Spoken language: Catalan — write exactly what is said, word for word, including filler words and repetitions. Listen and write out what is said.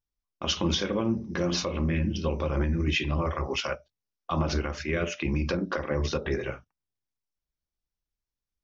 Es conserven grans fragments del parament original arrebossat, amb esgrafiats que imiten carreus de pedra.